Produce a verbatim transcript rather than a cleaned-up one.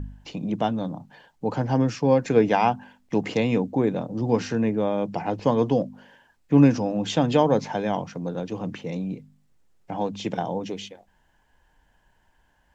挺一般的呢。我看他们说这个牙有便宜有贵的，如果是那个把它钻个洞，用那种橡胶的材料什么的就很便宜，然后几百欧就行。